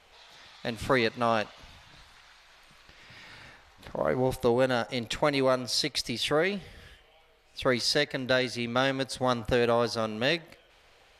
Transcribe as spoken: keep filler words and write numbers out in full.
and free at night. Cry Wolf, the winner in twenty-one sixty-three. Three second Daisy Moments, one third Eyes on Meg.